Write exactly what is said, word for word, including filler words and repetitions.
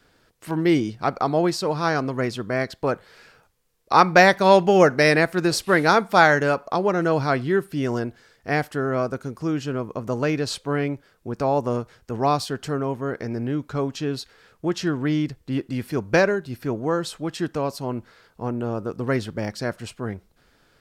for me. I'm always so high on the Razorbacks, but I'm back all aboard, man. After this spring, I'm fired up. I want to know how you're feeling after uh, the conclusion of, of the latest spring with all the, the roster turnover and the new coaches. What's your read? Do you, do you feel better? Do you feel worse? What's your thoughts on, on uh, the, the Razorbacks after spring?